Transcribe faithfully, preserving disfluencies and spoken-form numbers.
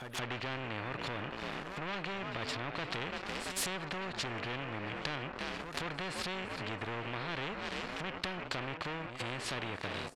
ᱟᱹᱰᱤᱜᱟᱱ ᱱᱮᱦᱚᱨ ᱠᱷᱚᱱ ᱱᱚᱣᱟ ᱜᱮ ᱵᱟᱪᱷᱱᱟᱣ ᱠᱟᱛᱮ ᱥᱮᱵᱷ ᱫᱟ ᱪᱤᱞᱰᱨᱮᱱ ᱢᱤᱫᱴᱟᱝ ᱯᱚᱨᱫᱮᱥ ᱨᱮ ᱜᱤᱫᱽᱨᱟᱹ ᱢᱟᱦᱟ ᱨᱮ ᱢᱤᱫᱴᱟᱝ ᱠᱟᱹᱢᱤ ᱠᱚ ᱦᱮᱸ ᱥᱟᱹᱨᱤ ᱟᱠᱟᱫᱟ।